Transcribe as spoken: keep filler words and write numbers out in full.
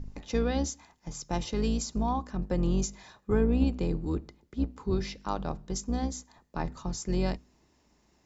Manufacturers, especially small companies, worry they would be pushed out of business by costlier